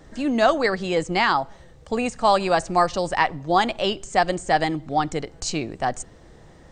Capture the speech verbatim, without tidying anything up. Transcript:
If you know where he is now, please call U S Marshals at one eight seven seven wanted two. That's